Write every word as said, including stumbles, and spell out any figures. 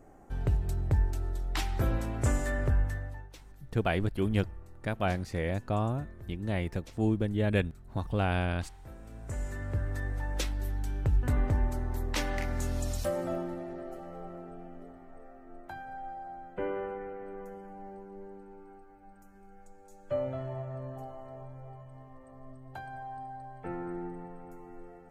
Thứ Bảy và Chủ nhật các bạn sẽ có những ngày thật vui bên gia đình, hoặc là